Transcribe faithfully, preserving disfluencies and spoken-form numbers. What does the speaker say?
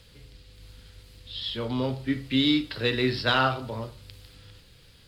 Sur mon pupitre et les arbres,